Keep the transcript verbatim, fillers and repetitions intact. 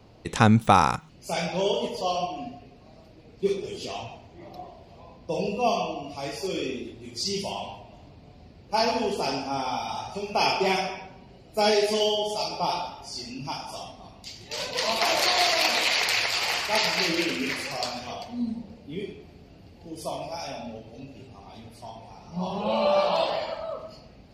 探法。山头一川六对桥，东港海水六西房，太湖山下冲大江，再出三百新汉上啊！加上对于一川哈，因为湖上它有冇公平啊，有川啊。